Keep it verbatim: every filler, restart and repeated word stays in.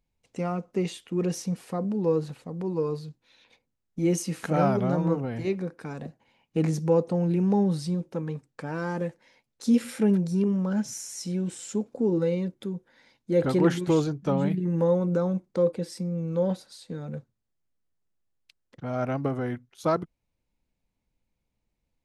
Tem uma textura assim fabulosa, fabulosa. E esse frango na Caramba, velho. manteiga, cara, eles botam um limãozinho também, cara. Que franguinho macio, suculento. E Fica aquele gostoso gostinho então, de hein? limão dá um toque assim, nossa senhora. Caramba, velho. Sabe